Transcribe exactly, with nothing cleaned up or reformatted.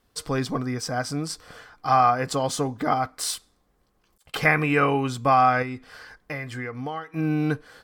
plays one of the assassins. Uh, it's also got cameos by Andrea Martin,